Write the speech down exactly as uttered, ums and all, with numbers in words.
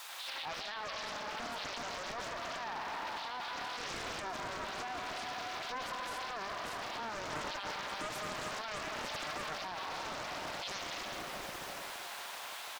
And now,